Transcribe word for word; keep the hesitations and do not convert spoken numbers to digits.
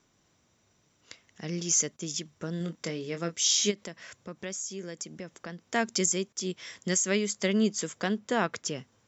Алиса, ты ебанутая, я вообще-то попросила тебя ВКонтакте зайти на свою страницу ВКонтакте.